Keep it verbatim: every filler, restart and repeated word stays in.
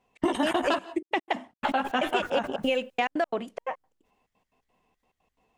En el que ando ahorita,